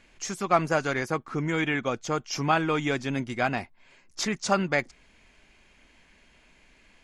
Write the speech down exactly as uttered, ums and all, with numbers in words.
추수감사절에서 금요일을 거쳐 주말로 이어지는 기간에 칠천백